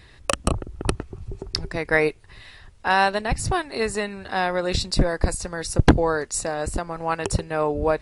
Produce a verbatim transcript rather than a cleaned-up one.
Okay, great. Uh, the next one is in uh, relation to our customer support. Uh, someone wanted to know what